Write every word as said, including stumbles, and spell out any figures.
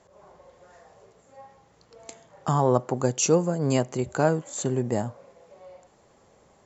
алла пугачева не отрекаются любя